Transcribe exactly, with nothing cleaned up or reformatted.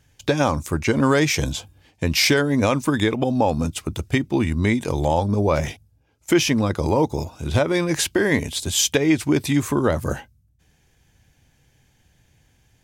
down for generations and sharing unforgettable moments with the people you meet along the way. Fishing like a local is having an experience that stays with you forever.